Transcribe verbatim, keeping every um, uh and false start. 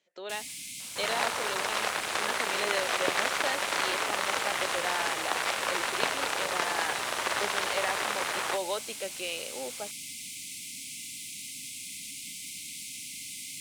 criatura era sobre una, una familia de, de moscas y esta mosca pues era la, el creepy, era, pues, era como tipo gótica que, uff,